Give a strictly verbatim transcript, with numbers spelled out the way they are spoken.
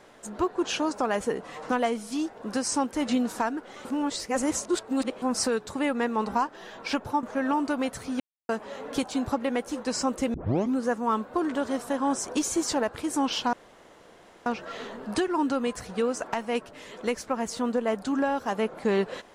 Beaucoup de choses dans la, dans la vie de santé d'une femme. On se trouver au même endroit. Je prends l'endométriose, qui est une problématique de santé. Nous avons un pôle de référence ici sur la prise en charge de l'endométriose avec l'exploration de la douleur, avec euh,